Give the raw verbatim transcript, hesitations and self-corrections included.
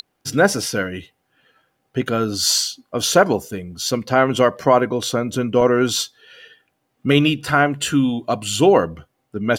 is necessary because of several things. Sometimes our prodigal sons and daughters may need time to absorb the